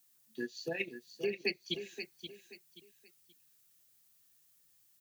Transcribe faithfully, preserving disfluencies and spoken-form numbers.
de seuil d'effectif.